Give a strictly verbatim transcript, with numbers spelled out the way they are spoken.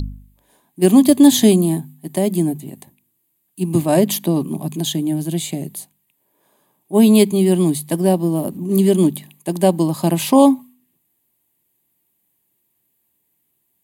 Вернуть отношения – это один ответ. И бывает, что ну, отношения возвращаются. Ой, нет, не вернусь. Тогда было не вернуть. Тогда было хорошо.